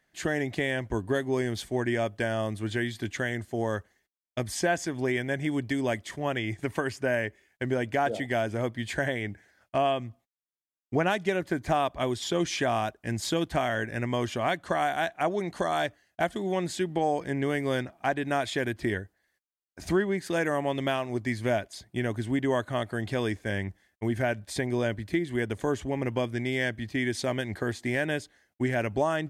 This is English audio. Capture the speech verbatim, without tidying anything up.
training camp or Greg Williams forty up downs, which I used to train for obsessively, and then he would do like twenty the first day and be like, got yeah. you guys, I hope you train. Um, when I'd get up to the top, I was so shot and so tired and emotional. I'd cry. I, I wouldn't cry. After we won the Super Bowl in New England, I did not shed a tear. Three weeks later, I'm on the mountain with these vets, you know, because we do our Conquering Kelly thing, and we've had single amputees. We had the first woman above the knee amputee to summit in Kirstie Ennis. We had a blind